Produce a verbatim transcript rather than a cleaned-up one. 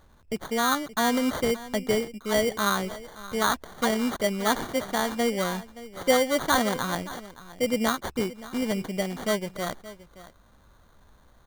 Its long, almond-shaped, adult gray eyes, black, fringed, and lustrous as they were, still were silent eyes. They did not speak, even to Dennis Oglethorpe.